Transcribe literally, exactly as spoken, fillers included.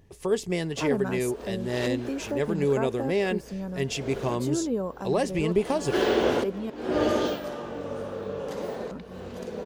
first man that she ever knew, and then she never knew another man, and she becomes a lesbian because of it.